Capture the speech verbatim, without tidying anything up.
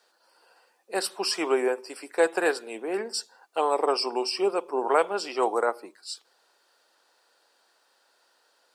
És possible identificar tres nivells en la resolució de problemes geogràfics.